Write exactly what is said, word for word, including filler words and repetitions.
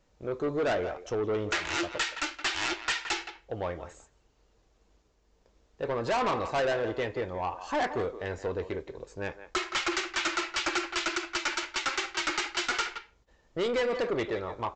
向くぐらいがちょうどいいんじゃないかと思います。で、このジャーマンの最大の利点というのは、早く演奏できるってことですね。人間の手首っていうのは、まあ、